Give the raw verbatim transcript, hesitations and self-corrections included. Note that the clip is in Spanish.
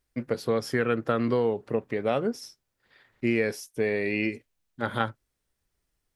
Empezó así rentando propiedades y este, y, ajá.